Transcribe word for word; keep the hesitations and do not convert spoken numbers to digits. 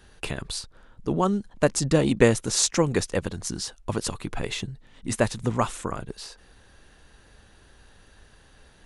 camps. The one that today bears the strongest evidences of its occupation is that of the Rough Riders.